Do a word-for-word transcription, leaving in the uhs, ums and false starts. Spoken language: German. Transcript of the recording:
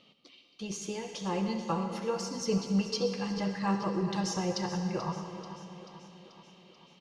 Die sehr kleinen Bauchflossen sind mittig an der Körperunterseite angeordnet.